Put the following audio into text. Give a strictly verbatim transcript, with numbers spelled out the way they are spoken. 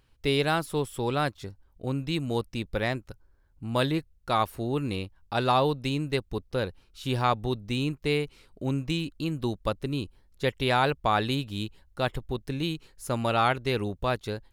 तेरां सौ सोलां च उं'दी मौती परैंत्त, मलिक काफूर ने अलाउद्दीन दे पुत्तर शिहाबुद्दीन ते उं'दी हिंदू पत्नी झट्यपाली गी कठपुतली सम्राट दे रूपा च